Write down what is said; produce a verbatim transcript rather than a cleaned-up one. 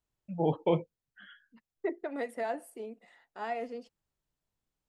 Boa. Mas é assim. Ai, a gente